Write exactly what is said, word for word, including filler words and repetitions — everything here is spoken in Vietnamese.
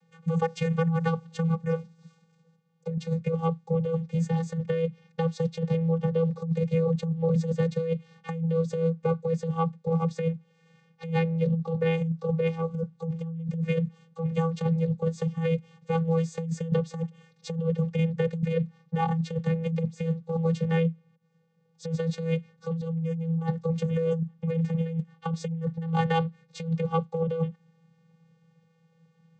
Vừa phát triển văn hóa đọc trong học đường. Từng trường tiểu học của đường thị xã Sơn Tây, đọc sách trở thành một hoạt động không thể thiếu trong mỗi giờ ra chơi, hành đầu giờ và cuối giờ học của học sinh. Hình ảnh những cô bé, cô bé háo hức cùng nhau lên thư viện, cùng nhau chọn những cuốn sách hay và ngồi say sưa đọc sách, trao đổi thông tin tại thư viện đã trở thành nét đẹp riêng của ngôi trường này. Giờ ra chơi không giống như những bạn cùng trường lứa. Nguyễn Thanh Linh, học sinh lớp năm A năm, trường tiểu học Cô Đông,